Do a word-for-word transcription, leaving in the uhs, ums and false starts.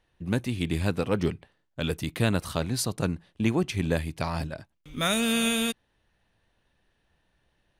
خدمته لهذا الرجل التي كانت خالصة لوجه الله تعالى.